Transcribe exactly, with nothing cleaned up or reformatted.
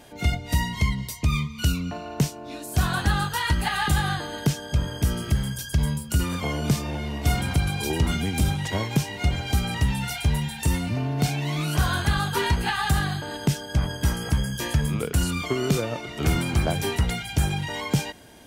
Let's put out the light.